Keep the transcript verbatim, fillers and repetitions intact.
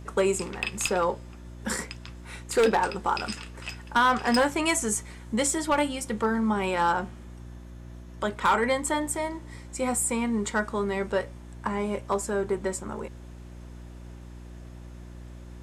glazing then, so it's really bad on the bottom. Um, another thing is, is this is what I use to burn my uh, like powdered incense in. See, it has sand and charcoal in there, but I also did this on the wheel.